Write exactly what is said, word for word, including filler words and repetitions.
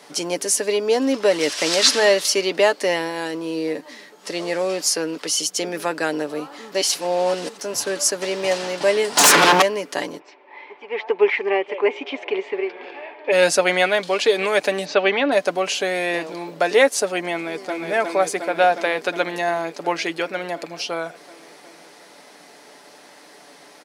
Это современный балет. Конечно, все ребята, они тренируются по системе Вагановой. То есть он танцует современный балет, современный танец. А тебе что больше нравится, классический или современный? Э, современный больше, ну это не современный, это больше ну, балет современный, это неоклассика, да, это, это для меня, это больше идет на меня, потому что